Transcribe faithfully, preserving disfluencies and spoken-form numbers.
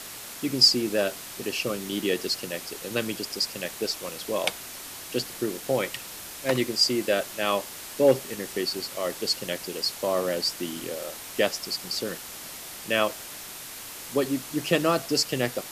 you can see that it is showing media disconnected. And let me just disconnect this one as well, just to prove a point. And you can see that now both interfaces are disconnected as far as the uh, guest is concerned. Now, what you, you cannot disconnect the